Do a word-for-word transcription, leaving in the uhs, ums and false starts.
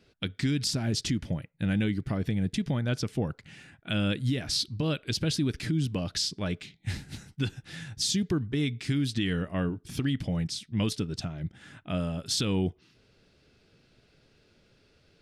a good size two point. And I know you're probably thinking a two point, that's a fork. Uh, yes, but especially with Coues bucks, like the super big Coues deer are three points most of the time. Uh, so